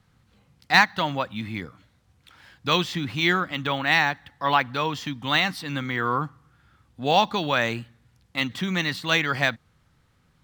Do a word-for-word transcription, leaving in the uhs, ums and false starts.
Act on what you hear. Those who hear and don't act are like those who glance in the mirror, walk away, and two minutes later have